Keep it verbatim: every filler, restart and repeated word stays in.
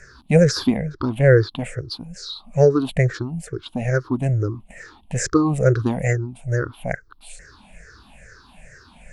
The other spheres, by various differences, all the distinctions which they have within them, dispose unto their ends and their effects.